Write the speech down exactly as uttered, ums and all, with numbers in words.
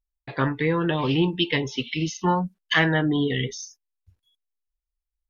La campeona olímpica en ciclismo Anna Meares.